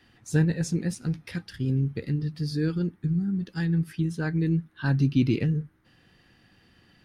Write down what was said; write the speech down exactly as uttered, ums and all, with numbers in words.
Seine S M S an Katrin beendete Sören immer mit einem vielsagenden "H D G D L".